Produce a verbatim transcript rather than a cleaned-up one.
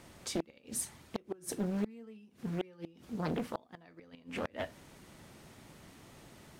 two days. It was really, really wonderful, and I really enjoyed it.